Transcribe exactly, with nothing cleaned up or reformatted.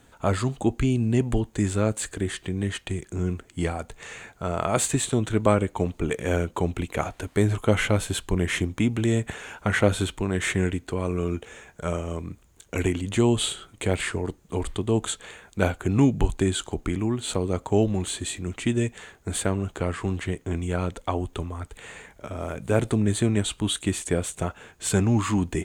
Ajung copiii nebotezați creștinește în iad? Asta este o întrebare comple- complicată, pentru că așa se spune și în Biblie, așa se spune și în ritualul uh, religios, chiar și or- ortodox. Dacă nu botezi copilul sau dacă omul se sinucide, înseamnă că ajunge în iad automat. Uh, dar Dumnezeu ne-a spus chestia asta, să nu judeci.